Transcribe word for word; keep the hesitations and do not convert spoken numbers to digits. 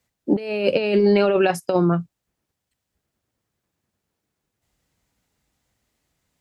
del neuroblastoma.